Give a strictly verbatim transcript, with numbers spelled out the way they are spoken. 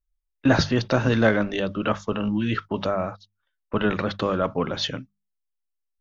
Las fiestas de la candidatura fueron muy disputadas por el resto de la población.